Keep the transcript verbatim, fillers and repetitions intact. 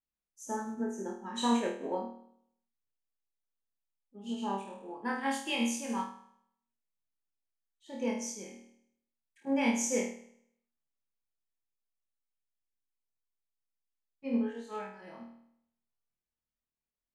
三个字的话，烧水壶不是烧水壶，那它是电器吗？是电器，充电器，并不是所有人都有。